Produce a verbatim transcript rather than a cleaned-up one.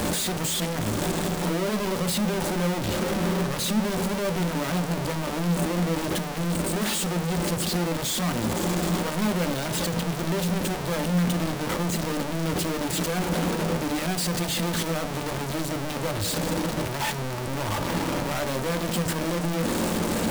الشيء الشيء ويريد الغسيل الكلوي غسيل الكلى بنوعيه الدموي والبروتوني يحصل به التفطير للصائم، وهذا ما أفتت به اللجنة الدائمة للبحوث العلمية والإفتاء برئاسة الشيخ عبد العزيز بن باز رحمه الله. وعلى ذلك فالذي